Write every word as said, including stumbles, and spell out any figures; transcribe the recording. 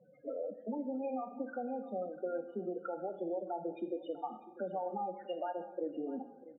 Mulți din ei au spus că nu sunt siguri că votul lor va decide ceva, că și-au urmat o schimbare spre bine.